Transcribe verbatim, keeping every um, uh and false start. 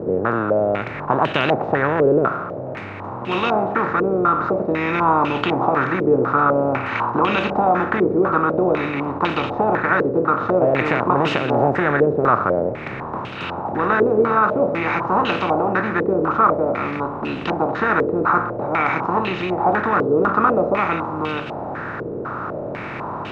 هل هل اثر عليك الشيء ولا لا؟ والله شوف انا بصفتي انا مقيم خارج ليبيا، فلو انك انت مقيم في واحده من الدول اللي تقدر تشارك عادي تقدر تشارك يعني ما فيش الجنسيه ما لهاش علاقه يعني. والله لا هي شوف هي حتسهل لك طبعا لو ان ليبيا كانت مشاركه تقدر تشارك حتسهل لي في حاجات واجد، ونتمنى صراحه